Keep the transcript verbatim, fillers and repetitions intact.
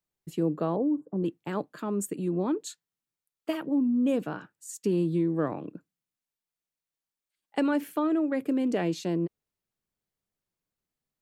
with your goals and the outcomes that you want, that will never steer you wrong. And my final recommendation,